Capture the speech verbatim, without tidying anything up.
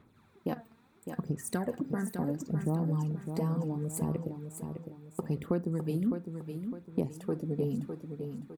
Yep. Yeah. Okay, start at the burnt forest and draw a line down along the side of it. On the side of it. Okay, toward the ravine. Toward the ravine. Yes, toward the ravine. Toward the ravine.